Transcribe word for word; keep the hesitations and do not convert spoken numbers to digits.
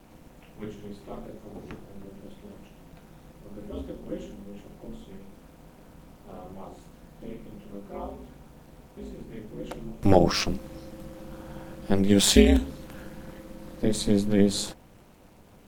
which we started from when we first launched. But the first equation, which of course you uh, must take into account, this is the equation of motion. And you see, this is this